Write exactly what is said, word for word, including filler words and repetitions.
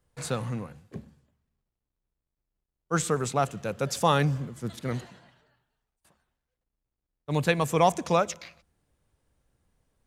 So anyway, first service laughed at that. That's fine. If it's gonna, I'm gonna take my foot off the clutch.